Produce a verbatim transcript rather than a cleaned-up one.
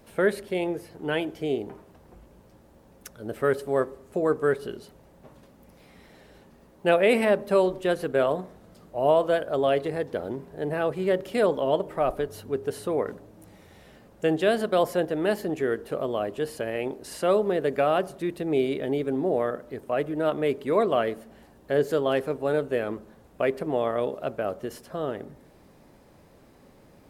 First Kings nineteen, and the first four, four verses. Now Ahab told Jezebel all that Elijah had done, and how he had killed all the prophets with the sword. Then Jezebel sent a messenger to Elijah, saying, "So may the gods do to me, and even more, if I do not make your life as the life of one of them by tomorrow about this time."